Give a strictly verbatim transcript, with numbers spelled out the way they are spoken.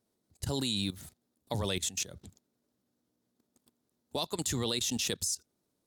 to leave a relationship. Welcome to Relationships